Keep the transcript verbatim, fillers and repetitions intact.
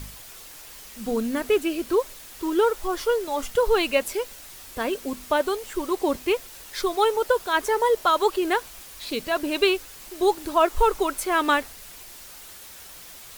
বন্যাতে যেহেতু তুলোর ফসল নষ্ট হয়ে গেছে, তাই উৎপাদন শুরু করতে সময় মতো কাঁচামাল পাবো কিনা সেটা ভেবে বুক ধড়ফড় করছে আমার।